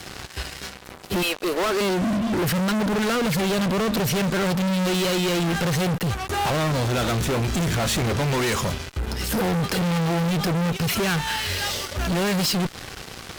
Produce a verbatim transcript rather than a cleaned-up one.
Y igual que los Fernando por un lado y la Sevillana por otro, siempre los he tenido ahí, ahí, ahí presente. Hablábamos de la canción Hija, si me pongo viejo. Esto es un tema muy bonito, muy especial. Yo desde